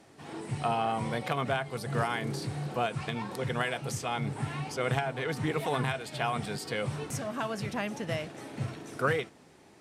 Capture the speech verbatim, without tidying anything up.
Um, and coming back was a grind, but and looking right at the sun. So it had it was beautiful and had its challenges too. So how was your time today? Great.